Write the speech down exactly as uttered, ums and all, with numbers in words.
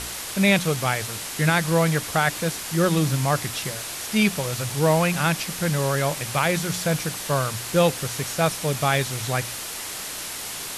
Financial advisor. If you're not growing your practice, you're losing market share. Stifel is a growing, entrepreneurial, advisor-centric firm built for successful advisors like